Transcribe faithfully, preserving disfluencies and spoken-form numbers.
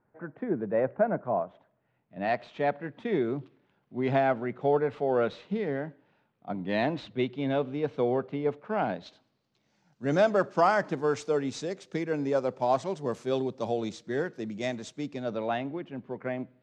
chapter two, the day of Pentecost. In Acts chapter two, we have recorded for us here, again, speaking of the authority of Christ. Remember, prior to verse thirty-six, Peter and the other apostles were filled with the Holy Spirit. They began to speak in other language and proclaim